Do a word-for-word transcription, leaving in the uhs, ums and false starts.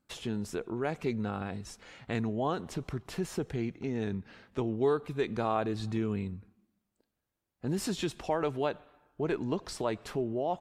Christians that recognize and want to participate in the work that God is doing. And this is just part of what, what it looks like to walk